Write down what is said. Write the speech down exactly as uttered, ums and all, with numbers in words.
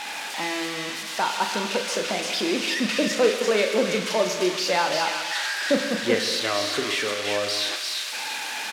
And but I think it's a thank you, because hopefully it was a positive shout out. Yes, no, I'm pretty sure it was.